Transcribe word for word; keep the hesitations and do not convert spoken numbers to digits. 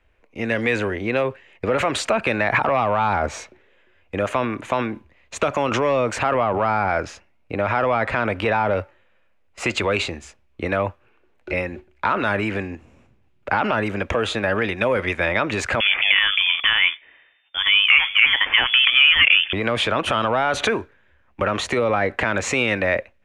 in their misery, you know. But if I'm stuck in that, how do I rise? You know, if I'm if I'm stuck on drugs, how do I rise? You know, how do I kind of get out of situations, you know? And I'm not even I'm not even the person that really know everything. I'm just coming. You know, shit, I'm trying to rise too. But I'm still like kind of seeing that